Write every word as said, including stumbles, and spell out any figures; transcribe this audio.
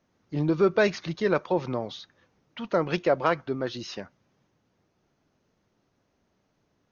Il ne veut pas expliquer la provenance, tout un bric-à-brac de magicien.